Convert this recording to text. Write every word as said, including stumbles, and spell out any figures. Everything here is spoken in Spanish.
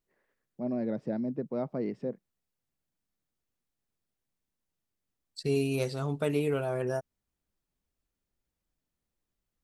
bueno, desgraciadamente pueda fallecer. Sí, eso es un peligro, la verdad.